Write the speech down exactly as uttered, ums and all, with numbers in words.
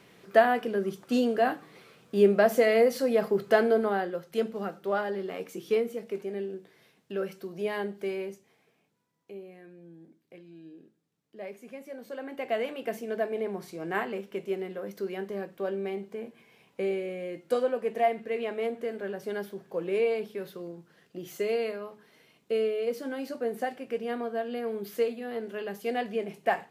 que los distinga, y en base a eso y ajustándonos a los tiempos actuales, las exigencias que tienen los estudiantes, eh, el, las exigencias no solamente académicas, sino también emocionales que tienen los estudiantes actualmente, eh, todo lo que traen previamente en relación a sus colegios, sus liceos, eh, eso nos hizo pensar que queríamos darle un sello en relación al bienestar.